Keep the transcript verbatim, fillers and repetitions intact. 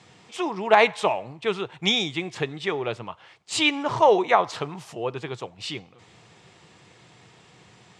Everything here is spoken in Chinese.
住如来种，就是你已经成就了什么？今后要成佛的这个种性了。